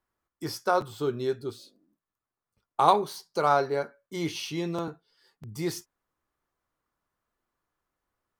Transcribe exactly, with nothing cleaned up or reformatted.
Estados Unidos, Austrália e China